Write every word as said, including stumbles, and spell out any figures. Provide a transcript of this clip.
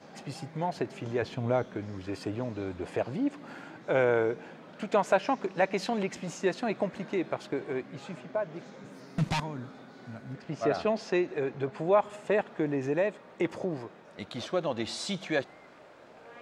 Explicitement, cette filiation-là que nous essayons de, de faire vivre, euh, tout en sachant que la question de l'explicitation est compliquée, parce qu'il euh, ne suffit pas d'expliciter une parole. L'explicitation, voilà. c'est euh, de pouvoir faire que les élèves éprouvent. Et qu'ils soient dans des situations